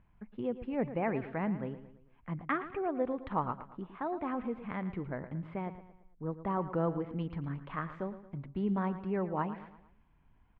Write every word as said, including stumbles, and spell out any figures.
He appeared very friendly, and after a little talk he held out his hand to her and said, "Wilt thou go with me to my castle and be my dear wife?"